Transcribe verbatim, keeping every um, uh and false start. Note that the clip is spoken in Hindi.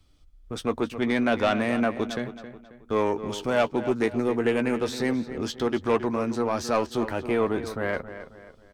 उसमें कुछ भी नहीं है, ना गाने हैं ना कुछ है, तो उसमें आपको कुछ देखने को मिलेगा नहीं। वो तो सेम स्टोरी प्लॉट उन्होंने से वहां साउथ से उठा के और इसमें